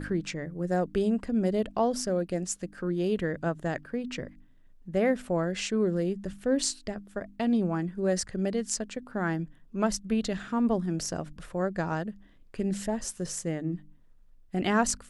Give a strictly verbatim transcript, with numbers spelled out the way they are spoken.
creature without being committed also against the creator of that creature. Therefore, surely, the first step for anyone who has committed such a crime must be to humble himself before God, confess the sin, and ask